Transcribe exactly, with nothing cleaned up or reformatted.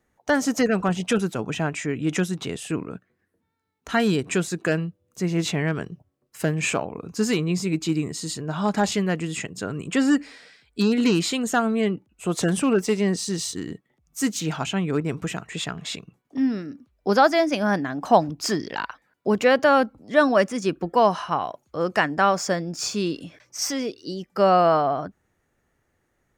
但是这段关系就是走不下去，也就是结束了，他也就是跟这些前任们分手了，这是已经是一个既定的事实。然后他现在就是选择你，就是以理性上面所陈述的这件事实，自己好像有一点不想去相信。嗯，我知道这件事情很难控制啦。我觉得认为自己不够好而感到生气是一个